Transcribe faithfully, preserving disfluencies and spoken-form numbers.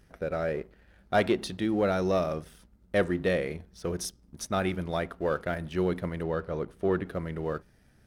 that I I get to do what I love every day. So it's it's not even like work. I enjoy coming to work. I look forward to coming to work.